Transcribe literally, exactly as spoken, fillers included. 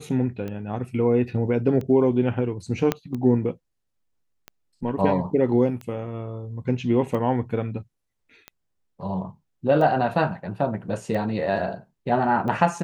ممتع يعني، عارف اللي هو ايه، هم بيقدموا كوره والدنيا حلوه بس مش شرط تيجي جون بقى. معروف يعني اه. الكوره جوان، فما كانش بيوفق معاهم الكلام ده. اه لا لا، انا فاهمك انا فاهمك، بس يعني آه يعني انا انا حاسس